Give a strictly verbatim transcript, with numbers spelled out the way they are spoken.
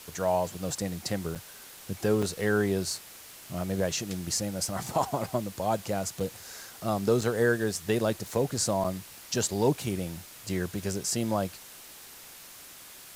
draws with no standing timber, that those areas, uh, maybe I shouldn't even be saying this on, our, on the podcast, but um, those are areas they like to focus on just locating deer, because it seemed like